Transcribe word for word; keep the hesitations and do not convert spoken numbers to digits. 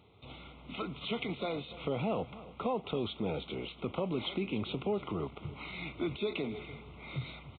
The chicken says... For help, call Toastmasters, the public speaking support group. The chicken...